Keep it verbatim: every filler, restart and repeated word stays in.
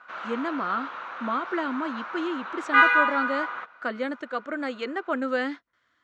என்னம்மா, மாப்பிள அம்மா இப்பயே இப்படி சண்டை போடுறாங்க? கல்யாணத்துக்கு அப்புறம் நான் என்ன பண்ணுவேன்?